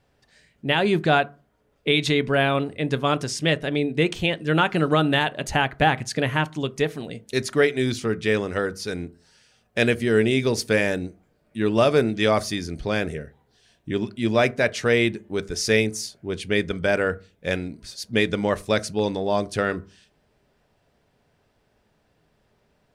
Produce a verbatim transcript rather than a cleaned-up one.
Now you've got A J Brown and Devonta Smith. I mean, they can't. They're not going to run that attack back. It's going to have to look differently. It's great news for Jalen Hurts, and and if you're an Eagles fan, you're loving the offseason plan here. You you like that trade with the Saints, which made them better and made them more flexible in the long term.